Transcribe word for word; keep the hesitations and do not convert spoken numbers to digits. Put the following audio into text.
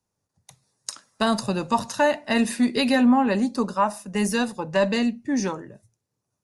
Peintre de portraits, elle fut également la lithographe des œuvres d'Abel Pujol.